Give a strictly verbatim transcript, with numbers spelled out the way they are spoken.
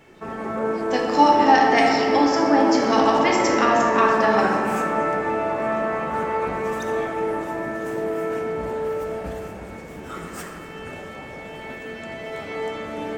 The court heard that he also went to her office to ask after her.